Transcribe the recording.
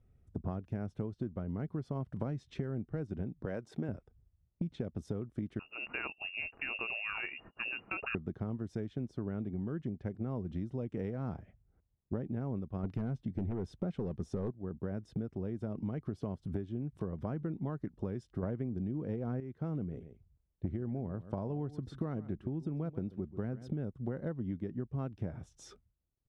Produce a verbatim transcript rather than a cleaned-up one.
The podcast hosted by Microsoft Vice Chair and President Brad Smith. Each episode features the conversation surrounding emerging technologies like A I. Right now in the podcast, you can hear a special episode where Brad Smith lays out Microsoft's vision for a vibrant marketplace driving the new A I economy. To hear more, follow or subscribe to Tools and Weapons with Brad Smith wherever you get your podcasts.